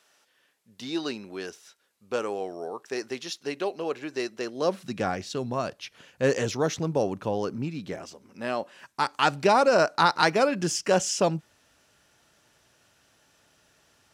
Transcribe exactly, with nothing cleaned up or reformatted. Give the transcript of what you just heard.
dealing with Beto O'Rourke. They they just they don't know what to do. They they love the guy so much, as Rush Limbaugh would call it, meatygasm. Now I, I've gotta I, I gotta discuss some.